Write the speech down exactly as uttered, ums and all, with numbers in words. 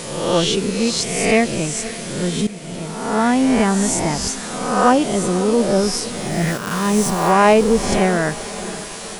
She could reach the staircase, Regina flying down the steps, white as a little ghost, and her eyes wide with terror.